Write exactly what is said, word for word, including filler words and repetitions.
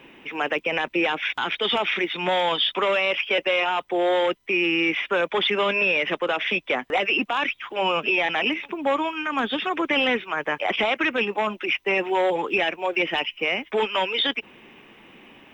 και να πει αυτός ο αφρισμός προέρχεται από τις Ποσειδονίες, από τα φύκια. Δηλαδή υπάρχουν οι αναλύσεις που μπορούν να μας δώσουν αποτελέσματα. Θα έπρεπε λοιπόν, πιστεύω, οι αρμόδιες αρχές, που νομίζω ότι